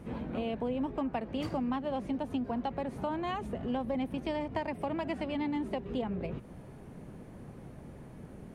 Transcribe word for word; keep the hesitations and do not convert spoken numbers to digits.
eh, pudimos compartir con más de doscientas cincuenta personas los beneficios de esta reforma que se vienen en septiembre.